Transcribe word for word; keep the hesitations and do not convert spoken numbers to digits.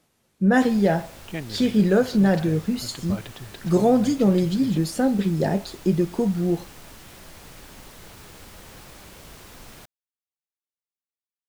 Maria Kirillovna de Russie grandit dans les villes de Saint-Briac et de Cobourg.